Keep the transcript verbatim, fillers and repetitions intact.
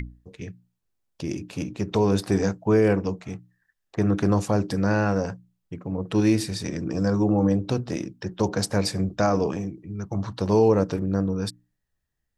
que, que, que, que todo esté de acuerdo, que, que, no, que no falte nada. Y como tú dices, en, en algún momento te, te toca estar sentado en, en la computadora terminando de